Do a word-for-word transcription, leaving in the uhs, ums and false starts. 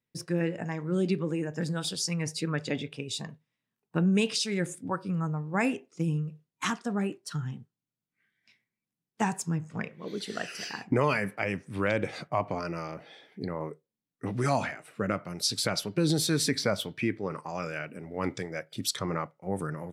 is good. And I really do believe that there's no such thing as too much education, but make sure you're working on the right thing at the right time. That's my point. What would you like to add? No, I've, I've read up on, uh, you know, we all have read up on successful businesses, successful people, and all of that. And one thing that keeps coming up over and over